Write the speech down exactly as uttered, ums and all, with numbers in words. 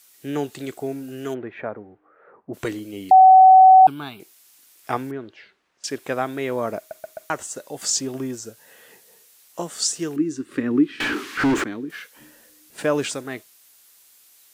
não tinha como não deixar o, o Palhinha aí. Também, há momentos, cerca de há meia hora, a Barça oficializa, oficializa Félix, João Félix, Félix também